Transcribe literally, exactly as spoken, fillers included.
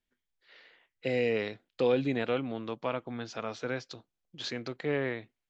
eh, todo el dinero del mundo para comenzar a hacer esto. Yo siento que